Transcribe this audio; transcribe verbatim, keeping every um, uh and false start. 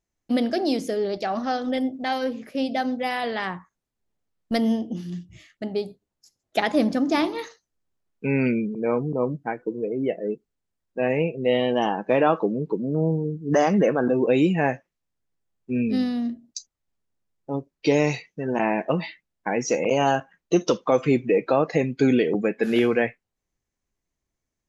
mình có nhiều sự lựa chọn hơn, nên đôi khi đâm ra là mình mình bị cả thèm chóng chán á. Ừ, đúng đúng, Thái cũng nghĩ vậy. Đấy, nên là cái đó cũng cũng đáng để mà lưu ý ha. Ừ, Ừ. ok. Nên là ôi, Hải sẽ à, tiếp tục coi phim để có thêm tư liệu về tình yêu đây.